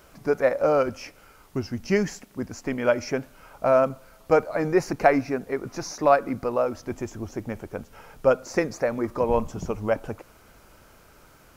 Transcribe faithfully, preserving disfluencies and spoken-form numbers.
that their urge was reduced with the stimulation, um, but in this occasion it was just slightly below statistical significance. But since then we've gone on to sort of replicate.